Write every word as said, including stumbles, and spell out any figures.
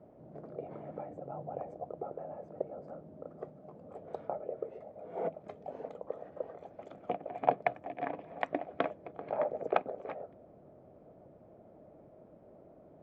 Give me advice about what I spoke about in my last videos, huh? I really appreciate it. I haven't spoken to him.